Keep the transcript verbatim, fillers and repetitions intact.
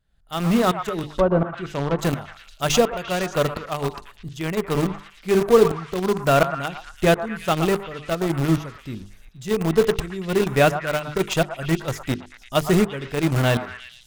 आम्ही आमच्या उत्पादनाची संरचना अशा प्रकारे करतो आहोत जेणेकरून किरकोळ गुंतवणूकदारांना त्यातून चांगले परतावे मिळू शकतील, जे मुदत ठेवीवरील व्याजदरांपेक्षा अधिक असतील, असेही गडकरी म्हणाले.